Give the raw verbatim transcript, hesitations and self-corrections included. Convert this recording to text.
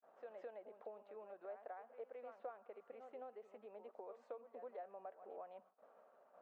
dei punti uno, due e tre è previsto anche il ripristino dei sedimi di corso Guglielmo Marconi.